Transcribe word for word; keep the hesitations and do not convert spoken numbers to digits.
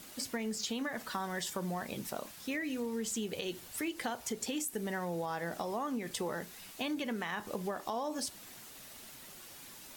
Springs Chamber of Commerce for more info. Here you will receive a free cup to taste the mineral water along your tour and get a map of where all the